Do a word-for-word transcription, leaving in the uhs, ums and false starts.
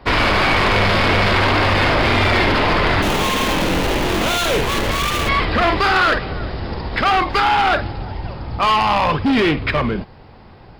Come back! Come back! Oh, he ain't coming.